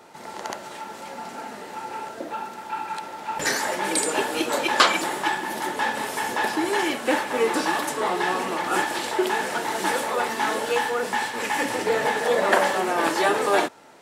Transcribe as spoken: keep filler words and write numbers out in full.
Sì, per